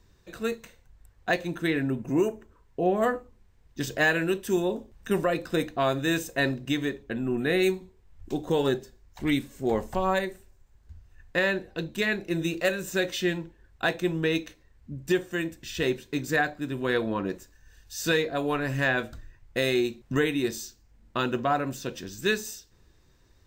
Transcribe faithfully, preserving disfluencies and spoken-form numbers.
I click, I can create a new group or just add a new tool. You can right click on this and give it a new name. We'll call it three four five. And again, in the edit section, I can make different shapes exactly the way I want it. Say I want to have a radius on the bottom such as this.